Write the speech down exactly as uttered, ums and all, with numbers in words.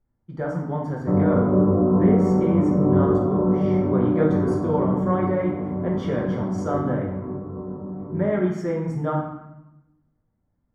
He doesn't want her to go. This is Nutbush, where you go to the store on Friday and church on Sunday. Mary sings Nut...